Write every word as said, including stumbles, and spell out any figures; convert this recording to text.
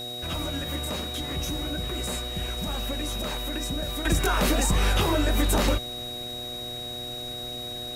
I'm a living type of kid, true in the beast. Ride for this, ride for this, live for this, die for this. I'm a living type of